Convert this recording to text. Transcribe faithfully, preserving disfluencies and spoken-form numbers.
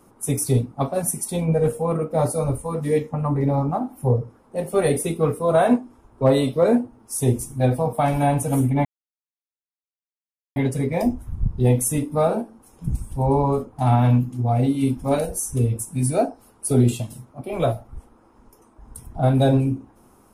sixteen. அப்ப sixteen இந்த four இருக்கு. So அந்த four divide பண்ணோம் அப்படினா four. Therefore x equal four and y equal six. Therefore final answer நமக்கு என்ன கிடைச்சிருக்கு? X equal four and y equal six. This is a solution. Okay, and then